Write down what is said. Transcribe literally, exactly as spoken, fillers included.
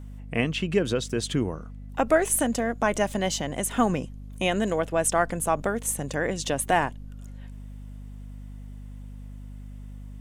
And she gives us this tour. A birth center, by definition, is homey, and the Northwest Arkansas Birth Center is just that.